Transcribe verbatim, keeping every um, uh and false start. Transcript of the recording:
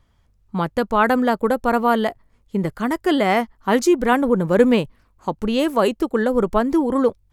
மத்த பாடம்லாம் கூட பரவால்ல, இந்த கணக்குல அல்ஜீப்ரான்னு ஒண்ணு வருமே, அப்படியே வயித்துக்குள்ள ஒரு பந்து உருளும்.